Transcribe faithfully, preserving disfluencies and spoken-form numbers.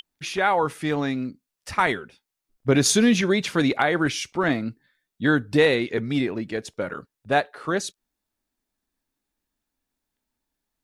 shower feeling tired. But as soon as you reach for the Irish Spring, your day immediately gets better. That crisp